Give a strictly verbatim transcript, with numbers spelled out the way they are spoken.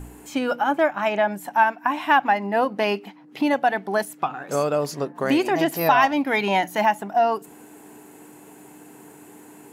To other items, um, I have my no-bake peanut butter bliss bars. Oh, those look great. These are Thank just you. five ingredients. It has some oats,